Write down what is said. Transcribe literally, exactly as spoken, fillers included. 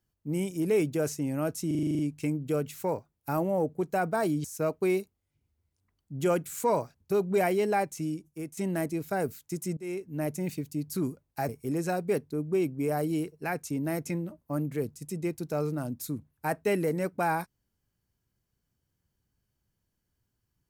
ní ilé ìjọsìn ìrántí King George four. Àwọn òkúta báyìí sọ pé George four tó gbé ayé láti eighteen ninety-five títí dé nineteen fifty-two àti Elizabeth tó gbé ìgbé ayé láti nineteen hundred títí dé two thousand two. Àtẹ̀lé nípa